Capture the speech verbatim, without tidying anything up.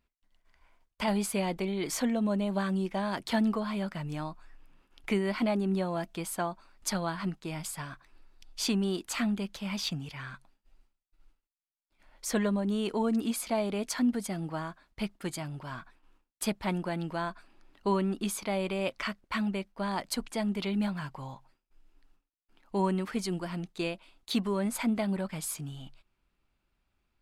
다윗의 아들 솔로몬의 왕위가 견고하여 가며 그 하나님 여호와께서 저와 함께하사 심히 창대케 하시니라. 솔로몬이 온 이스라엘의 천부장과 백부장과 재판관과 온 이스라엘의 각 방백과 족장들을 명하고 온 회중과 함께 기브온 산당으로 갔으니